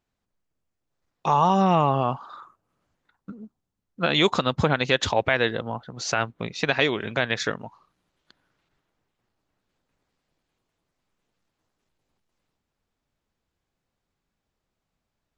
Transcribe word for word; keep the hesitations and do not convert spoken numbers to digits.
啊，那有可能碰上那些朝拜的人吗？什么三不？现在还有人干这事儿吗？